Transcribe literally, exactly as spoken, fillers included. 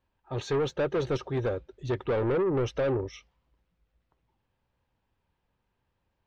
El seu estat és descuidat i actualment no està en ús.